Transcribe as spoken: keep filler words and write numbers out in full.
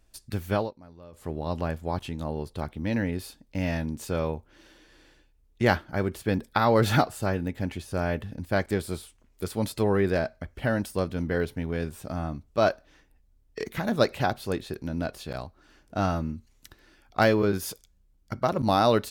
developed my love for wildlife watching all those documentaries. And so, yeah, I would spend hours outside in the countryside. In fact, there's this, this one story that my parents love to embarrass me with, um, but it kind of like encapsulates it in a nutshell. Um, I was about a mile or